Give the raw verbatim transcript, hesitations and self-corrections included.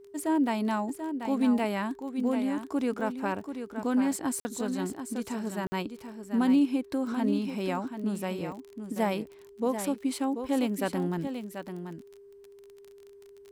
नैरोजा दाइनआव, गविंदाया Bollywood choreographer Ganesh आचार्यजों दिथाहोजानाय 'मनी है तो हनी है'आव नुजायो, जाय बक्स अफिसाव फेलें जादोंमोन।